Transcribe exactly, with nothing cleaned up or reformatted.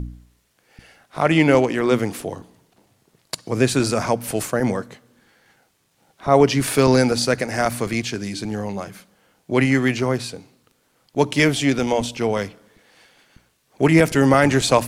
How do you know what you're living for? Well, this is a helpful framework. How would you fill in the second half of each of these in your own life? What do you rejoice in? What gives you the most joy? What do you have to remind yourself